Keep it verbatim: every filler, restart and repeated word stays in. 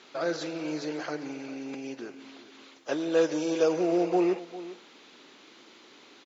العزيز الحميد الذي له ملك